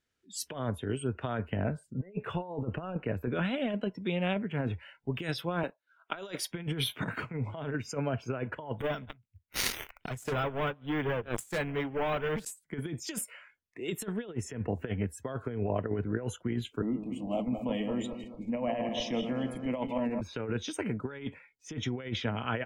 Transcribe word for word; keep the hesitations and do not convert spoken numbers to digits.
sponsors with podcasts, they call the podcast. They go, hey, I'd like to be an advertiser. Well, guess what? I like Spinger sparkling water so much that I called them. I said, I want you to send me waters, because it's just, it's a really simple thing. It's sparkling water with real squeezed fruit. There's eleven flavors. There's no added sugar. It's a good alternative to soda. It's just like a great situation. I,